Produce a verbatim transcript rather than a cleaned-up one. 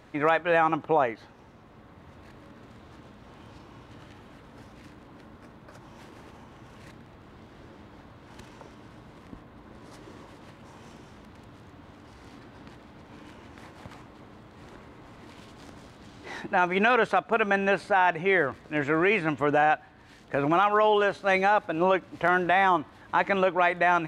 right down in place. Now, if you notice, I put them in this side here. There's a reason for that, because when I roll this thing up and look, turn down, I can look right down